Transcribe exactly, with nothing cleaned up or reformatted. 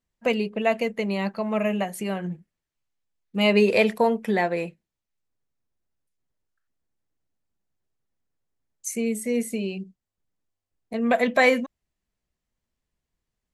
película que tenía como relación. Me vi El Cónclave. Sí, sí, sí. El, ma- el país